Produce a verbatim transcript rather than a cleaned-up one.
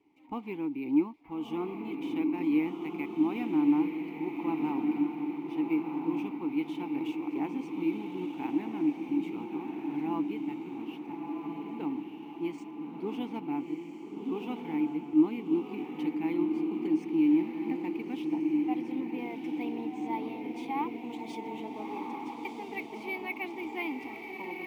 Po wyrobieniu porządnie trzeba je, tak jak moja mama, tłukła wałkiem, żeby dużo powietrza weszło. Ja ze swoimi wnukami, mam ich pięcioro, robię takie warsztaty w domu. Jest dużo zabawy, dużo frajdy. Moje wnuki czekają z utęsknieniem na takie warsztaty. Bardzo lubię tutaj mieć zajęcia, można się dużo dowiedzieć. Jestem praktycznie na każdych zajęciach.